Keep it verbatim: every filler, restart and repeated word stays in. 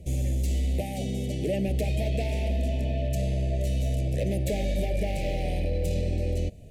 Время как вода, время как вода.